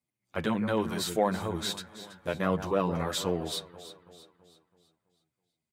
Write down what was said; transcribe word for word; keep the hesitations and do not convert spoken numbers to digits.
I don't know this foreign host that now dwell in our souls.